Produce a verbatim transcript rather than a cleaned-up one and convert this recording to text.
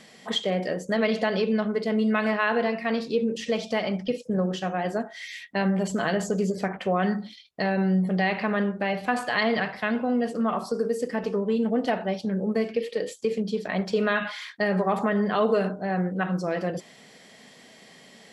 aufgestellt ist. Ne? Wenn ich dann eben noch einen Vitaminmangel habe, dann kann ich eben schlechter entgiften, logischerweise. Ähm, das sind alles so diese Faktoren. Ähm, von daher kann man bei fast allen Erkrankungen das immer auf so gewisse Kategorien runterbrechen. Und Umweltgifte ist definitiv ein Thema, äh, worauf man ein Auge ähm, machen sollte. Das